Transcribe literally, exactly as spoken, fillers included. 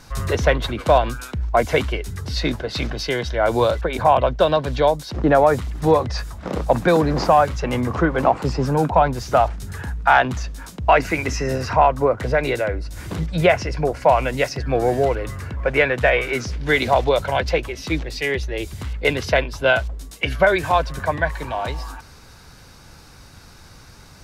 essentially fun. I take it super, super seriously. I work pretty hard. I've done other jobs. You know, I've worked on building sites and in recruitment offices and all kinds of stuff. And I think this is as hard work as any of those. Yes, it's more fun and yes, it's more rewarding. But at the end of the day, it is really hard work. And I take it super seriously in the sense that it's very hard to become recognised